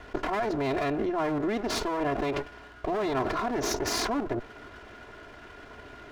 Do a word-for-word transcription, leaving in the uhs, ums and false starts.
surprised me. And, and you know, I would read the story and I think, boy, you know, God is, is so